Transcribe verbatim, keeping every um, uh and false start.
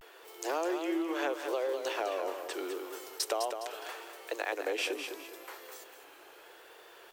Now you have learned how to stop an animation.